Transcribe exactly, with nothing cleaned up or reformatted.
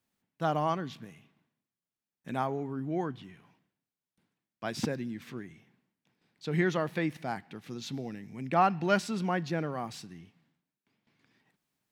That honors me, and I will reward you by setting you free. So here's our faith factor for this morning. When God blesses my generosity,